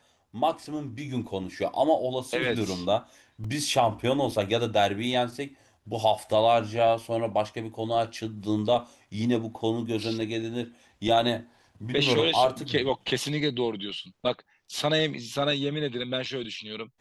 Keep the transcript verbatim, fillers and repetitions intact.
maksimum bir gün konuşuyor. Ama olası evet. bir durumda biz şampiyon olsak ya da derbiyi yensek bu haftalarca sonra başka bir konu açıldığında yine bu konu göz önüne gelinir. Yani bilmiyorum şöyle, artık. Ke- yok kesinlikle doğru diyorsun. Bak sana sana yemin ederim ben şöyle düşünüyorum.